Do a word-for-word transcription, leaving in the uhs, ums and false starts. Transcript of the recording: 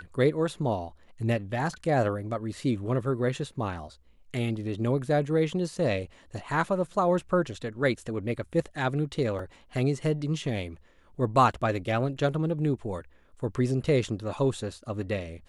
great or small, in that vast gathering but received one of her gracious smiles, and it is no exaggeration to say that half of the flowers purchased at rates that would make a Fifth Avenue tailor hang his head in shame were bought by the gallant gentleman of Newport for presentation to the hostess of the day.